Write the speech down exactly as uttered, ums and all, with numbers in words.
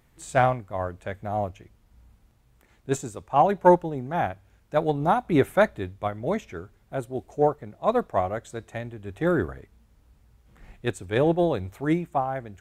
SoundGuard technology. This is a polypropylene mat that will not be affected by moisture, as will cork and other products that tend to deteriorate. It's available in three, five, and